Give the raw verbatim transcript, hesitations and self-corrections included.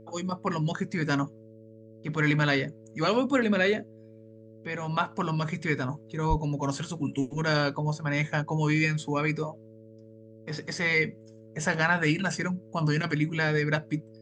voy más por los monjes tibetanos que por el Himalaya. Igual voy por el Himalaya, pero más por los monjes tibetanos. Quiero como conocer su cultura, cómo se maneja, cómo viven, su hábito. Ese, ese, esas ganas de ir nacieron cuando vi una película de Brad Pitt